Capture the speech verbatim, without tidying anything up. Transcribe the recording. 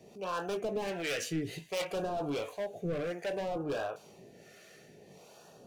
งานไม่ก็น่าเบื่อชีวิตแม่งก็น่าเบื่อครอบครัวแม่งก็น่าเบื่อ